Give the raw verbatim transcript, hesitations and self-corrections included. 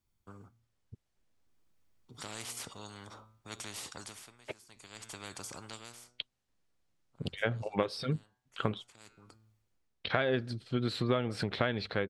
reicht, um wirklich, also für mich ist eine gerechte Welt was anderes. Okay, und was denn? Kannst, Kleinigkeiten. Kei- würdest du sagen, das sind Kleinigkeiten?